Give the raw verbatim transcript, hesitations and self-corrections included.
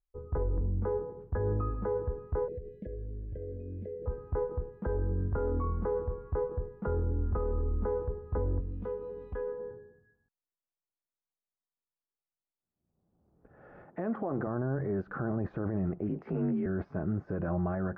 Antoine Garner is currently serving an eighteen-year sentence at Elmira